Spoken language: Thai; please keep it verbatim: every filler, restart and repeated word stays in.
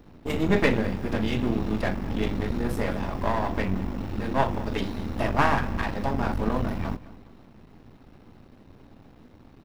อันนี้ไม่เป็นเลยคือตอนนี้ดูดูจากเรียนเนื้อเซลล์แล้วก็เป็นเนื้องอกปกติแต่ว่าอาจจะต้องมาโฟลโล่หน่อยครับ